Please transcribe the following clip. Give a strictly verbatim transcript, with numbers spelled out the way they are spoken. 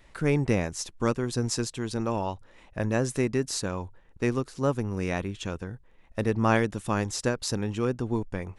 Crane danced, brothers and sisters and all, and as they did so, they looked lovingly at each other, and admired the fine steps and enjoyed the whooping.